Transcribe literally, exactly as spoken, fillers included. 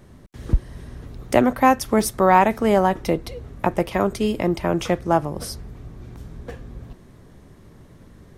Democrats were sporadically elected at the county and township levels.